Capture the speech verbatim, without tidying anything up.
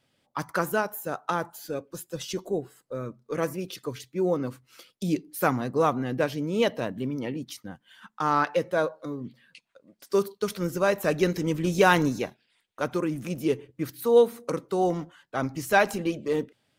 отказаться от поставщиков, разведчиков, шпионов и, самое главное, даже не это для меня лично, а это то, то что называется агентами влияния, которые в виде певцов, ртом, там, писателей,